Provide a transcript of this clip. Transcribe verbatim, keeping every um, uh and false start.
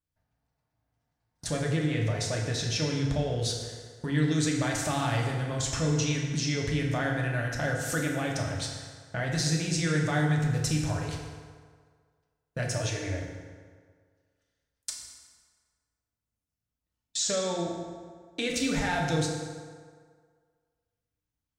That's why they're giving you advice like this and showing you polls where you're losing by five in the most pro-G O P environment in our entire friggin' lifetimes. All right, this is an easier environment than the Tea Party. That tells you anything. So if you have those